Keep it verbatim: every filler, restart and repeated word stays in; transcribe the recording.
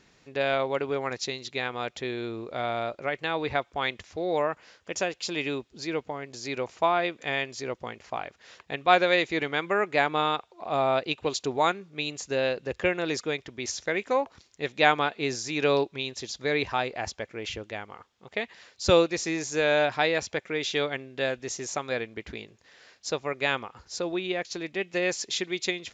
And uh, what do we want to change gamma to? Uh, right now we have zero point four. Let's actually do zero point zero five and zero point five. And by the way, if you remember, gamma uh, equals to one means the, the kernel is going to be spherical. If gamma is zero, means it's very high aspect ratio gamma. Okay, so this is uh, high aspect ratio, and uh, this is somewhere in between. So for gamma, so we actually did this. Should we change